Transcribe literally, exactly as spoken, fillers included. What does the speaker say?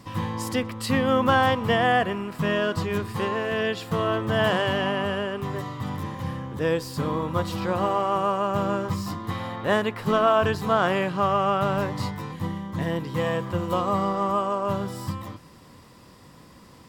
Stick to my net and fail to fish for men. There's so much dross, and it clutters my heart, and yet the loss